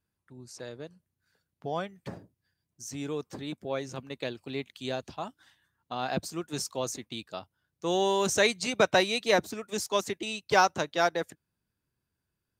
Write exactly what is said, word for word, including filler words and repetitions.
To seven point zero three point हमने calculate किया था एब्सोल्यूट विस्कोसिटी का। तो सईद जी बताइए कि एब्सोल्यूट विस्कोसिटी क्या था, क्या डेफिनेशन?